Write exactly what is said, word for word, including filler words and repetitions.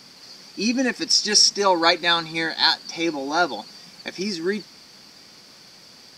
even if it's just still right down here at table level, if he's re